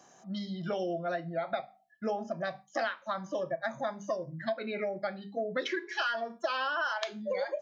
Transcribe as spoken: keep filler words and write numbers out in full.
มีโรงอะไรอย่างเงี้ยแบบโรงสำหรับสละความโสดแบบความโสดเข้าไปในโรงตอนนี้กูไม่ขึ้นคานแล้วจ้าอะไรอย่างเงี้ย